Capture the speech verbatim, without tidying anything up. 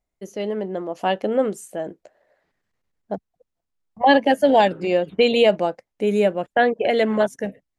Söylemedin ama farkında mısın? Markası var diyor. Deliye bak. Deliye bak. Sanki Elon Musk'ın.